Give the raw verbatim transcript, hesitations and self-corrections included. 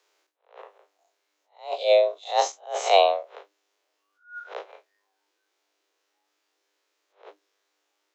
Thank you, just the same.